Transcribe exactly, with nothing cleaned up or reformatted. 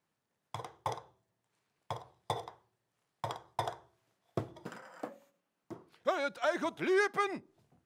Het ei gaat lopen.